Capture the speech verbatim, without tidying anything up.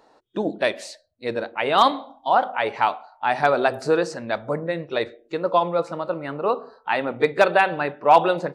two types, either I am or I have. I have a luxurious and abundant life. Kinda comment box lo matram mee andaru I am a bigger than my problems and